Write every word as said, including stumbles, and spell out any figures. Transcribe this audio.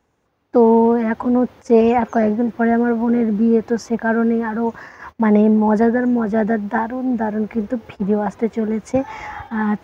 তো এখন হচ্ছে আর কয়েকদিন পরে আমার বোনের বিয়ে, তো সে কারণে আরও মানে মজাদার মজাদার দারুণ দারুণ কিন্তু ভিডিও আসতে চলেছে। আর